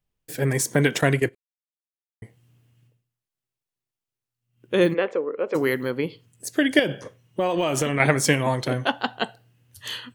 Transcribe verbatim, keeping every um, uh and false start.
and they spend it trying to get. And that's a that's a weird movie. It's pretty good. Well, it was. I don't know. I haven't seen it in a long time.